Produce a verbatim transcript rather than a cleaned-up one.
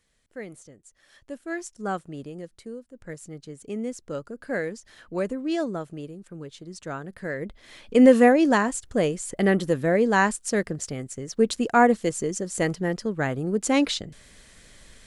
For instance, the first love meeting of two of the personages in this book occurs where the real love meeting from which it is drawn occurred, in the very last place and under the very last circumstances which the artifices of sentimental writing would sanction.